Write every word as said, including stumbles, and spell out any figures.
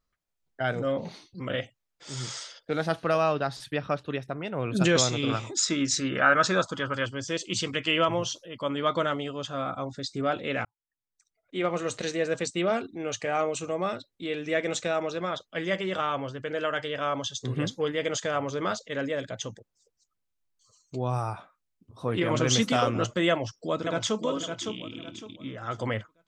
Claro. No, hombre. ¿Tú los has probado? ¿Has viajado a Asturias también o los has Yo probado en sí, otro lado? sí, sí. Además he ido a Asturias varias veces y siempre que íbamos, eh, cuando iba con amigos a, a un festival, era, íbamos los tres días de festival, nos quedábamos uno más y el día que nos quedábamos de más, el día que llegábamos, depende de la hora que llegábamos a Asturias, Ujú. o el día que nos quedábamos de más, era el día del cachopo. Guau. Joder, qué Íbamos a hambre un me está sitio, dando. nos pedíamos cuatro cachopos y, y a comer.